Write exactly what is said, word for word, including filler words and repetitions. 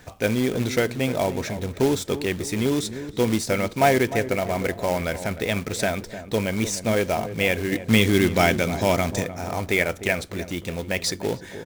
En ny undersökning av Washington Post och A B C News, de visar nu att majoriteten av amerikaner, femtioen procent, de är missnöjda med hur, med hur Biden har hanterat gränspolitiken mot Mexiko.